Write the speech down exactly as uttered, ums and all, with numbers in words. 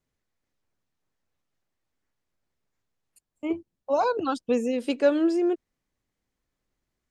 Sim, claro, nós depois aí ficamos.